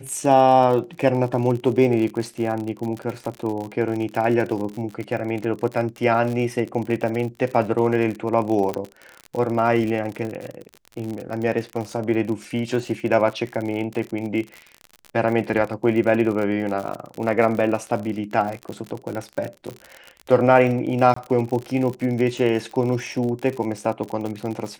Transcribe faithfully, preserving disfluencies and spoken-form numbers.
che era andata molto bene di questi anni comunque ero stato che ero in Italia, dove comunque chiaramente dopo tanti anni sei completamente padrone del tuo lavoro. Ormai le- anche le- il- la mia responsabile d'ufficio si fidava ciecamente, quindi veramente arrivato a quei livelli dove avevi una, una gran bella stabilità, ecco, sotto quell'aspetto. Tornare in, in acque un pochino più invece sconosciute, come è stato quando mi sono trasferito